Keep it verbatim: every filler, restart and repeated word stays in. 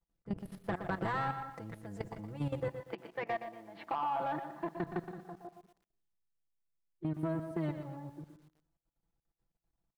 Tem que trabalhar, tem que fazer comida, tem que pegar neném na escola. E você, mãe?